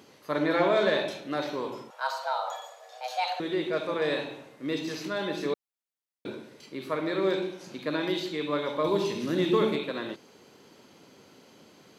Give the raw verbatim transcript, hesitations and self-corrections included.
формировали нашу основу. Людей, которые вместе с нами сегодня и формируют экономическое благополучие, но не только экономическое.